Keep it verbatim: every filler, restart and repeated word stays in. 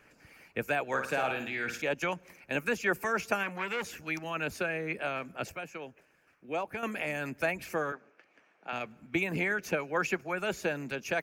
if that works out into your schedule. And if this is your first time with us, we want to say um, a special welcome and thanks for uh, being here to worship with us and to check